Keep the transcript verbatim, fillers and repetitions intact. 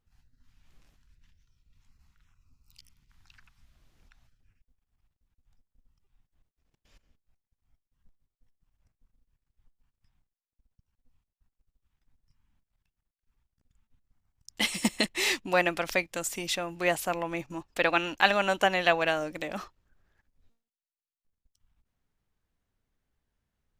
Bueno, perfecto, sí, yo voy a hacer lo mismo, pero con algo no tan elaborado, creo.